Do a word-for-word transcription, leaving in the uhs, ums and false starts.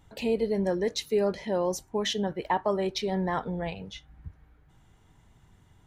Located in the Litchfield Hills portion of the Appalachian mountain range.